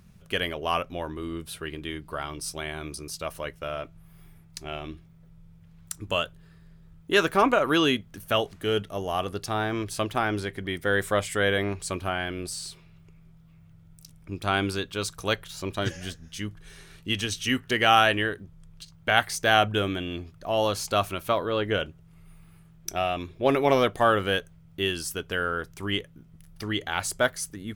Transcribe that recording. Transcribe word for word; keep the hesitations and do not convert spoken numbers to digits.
getting a lot more moves where you can do ground slams and stuff like that. Um, but yeah, the combat really felt good a lot of the time. Sometimes it could be very frustrating. Sometimes, sometimes it just clicked. Sometimes you just juke, you just juked a guy and you're backstabbed him and all this stuff, and it felt really good. Um, one one other part of it is that there are three three aspects that you